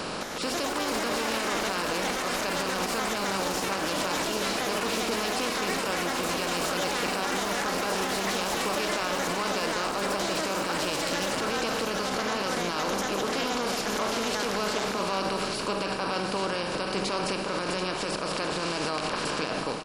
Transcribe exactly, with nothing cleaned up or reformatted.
Przystępując do wymiaru kary, oskarżony osobno na uwagę faktu, na poczucie najcięższej sprawy przewidzianej kodeksem karnym pozbawił życia człowieka młodego, ojca sześciorga dzieci, człowieka, który doskonale znał i uczynił oczywiście własnych powodów skutek awantury dotyczącej prowadzenia przez oskarżonego sklepu.